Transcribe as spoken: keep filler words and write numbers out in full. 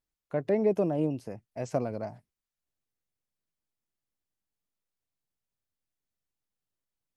कटेंगे तो नहीं उनसे, ऐसा लग रहा है।